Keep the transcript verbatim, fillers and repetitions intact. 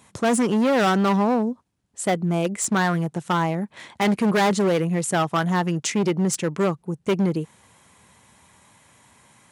"Pleasant year on the whole," said Meg, smiling at the fire, and congratulating herself on having treated Mister Brooke with dignity.